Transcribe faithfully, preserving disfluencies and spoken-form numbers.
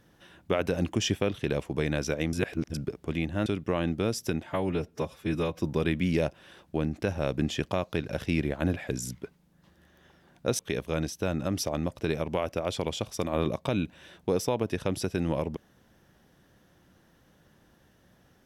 بعد أن كشف الخلاف بين زعيم حزب بولين هانتر براين باستن حول التخفيضات الضريبية وانتهى بانشقاق الأخير عن الحزب. أسقي أفغانستان أمس عن مقتل أربعة عشر شخصا على الأقل وإصابة خمسة وأربعين